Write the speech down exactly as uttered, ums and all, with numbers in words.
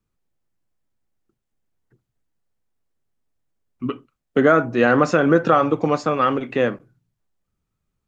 ب- بجد؟ يعني مثلا المتر عندكم مثلا عامل كام؟